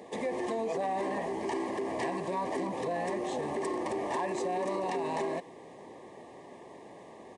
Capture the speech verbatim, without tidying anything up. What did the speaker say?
Get those eyes and the dark complexion, I just had a lie.